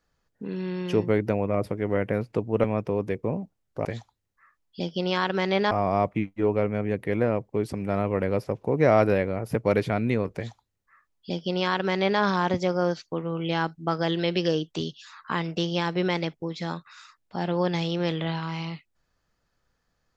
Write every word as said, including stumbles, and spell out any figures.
चुप हम्म। एकदम उदास होके बैठे हैं, तो पूरा मत हो देखो। तारे। लेकिन यार मैंने ना। आ, आप ही हो घर में अभी अकेले, आपको ही समझाना पड़ेगा सबको कि आ जाएगा, ऐसे परेशान नहीं होते। लेकिन यार मैंने ना हर जगह उसको ढूंढ लिया, बगल में भी गई थी, आंटी के यहाँ भी मैंने पूछा, पर वो नहीं मिल रहा है।